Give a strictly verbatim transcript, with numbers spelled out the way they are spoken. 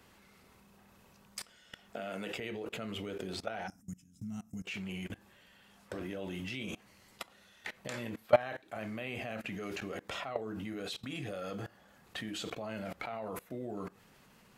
Uh, and the cable it comes with is that, which is not what you need for the L D G. And in fact, I may have to go to a powered U S B hub to supply enough power for